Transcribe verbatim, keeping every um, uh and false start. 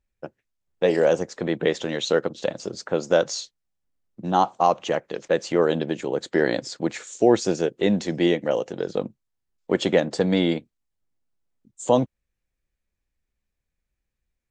that your ethics can be based on your circumstances, because that's not objective. That's your individual experience, which forces it into being relativism, which again, to me, fun